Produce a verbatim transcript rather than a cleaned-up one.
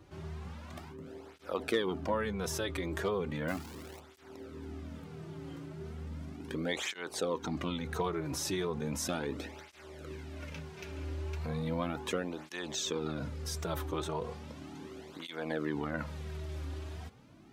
Okay, we're pouring the second coat here to make sure it's all completely coated and sealed inside. And you want to turn the dish so the stuff goes all even everywhere.